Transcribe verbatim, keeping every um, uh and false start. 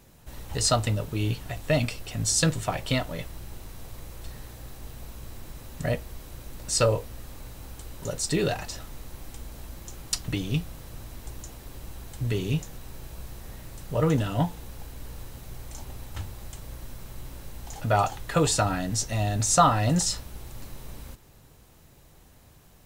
is something that we, I think, can simplify, can't we? Right? So let's do that. B, B, what do we know about cosines and sines